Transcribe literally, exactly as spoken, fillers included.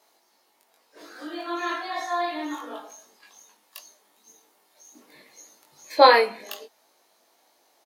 Five.